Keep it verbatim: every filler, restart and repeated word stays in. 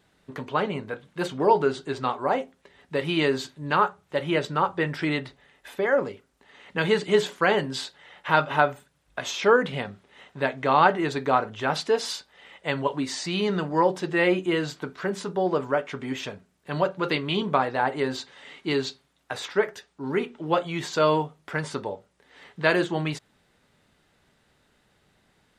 complaining that this world is, is not right, that he is not that he has not been treated fairly. Now his his friends have have assured him that God is a God of justice, and what we see in the world today is the principle of retribution. And what, what they mean by that is, is a strict reap what you sow principle. That is, when we